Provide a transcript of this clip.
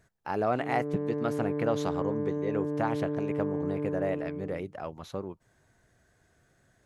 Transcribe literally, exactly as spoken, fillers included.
آه، لو انا قاعد في البيت مثلا كده وسهران بالليل وبتاع، شغال لي كام اغنيه كده رايق، الامير عيد او مسار.